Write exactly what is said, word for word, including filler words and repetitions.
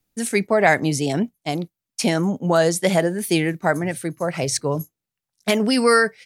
the Freeport Art Museum, and Tim was the head of the theater department at Freeport High School. And we were